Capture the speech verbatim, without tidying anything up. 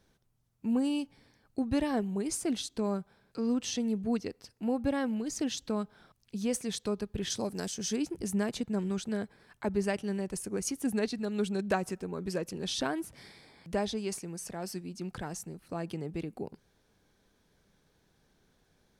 Мы убираем мысль, что лучше не будет. Мы убираем мысль, что если что-то пришло в нашу жизнь, значит, нам нужно обязательно на это согласиться, значит, нам нужно дать этому обязательно шанс, даже если мы сразу видим красные флаги на берегу.